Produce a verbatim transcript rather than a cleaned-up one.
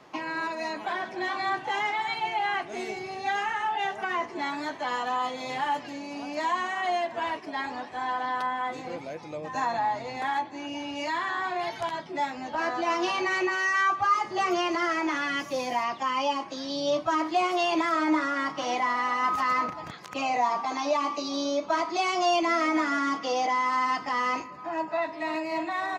पाटल्यां नाना पाटल्यां नाना केरा कायाती पाटल्यां नाना केरा कान केरा कनयाती पाटल्यां नाना केरा कान पाटल्यां नाना